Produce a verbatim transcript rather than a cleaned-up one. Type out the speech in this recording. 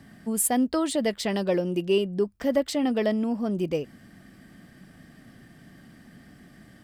ಸಂತೋಷದ ಕ್ಷಣಗಳೊಂದಿಗೆ ದುಃಖದ ಕ್ಷಣಗಳನ್ನೂ ಹೊಂದಿದೆ.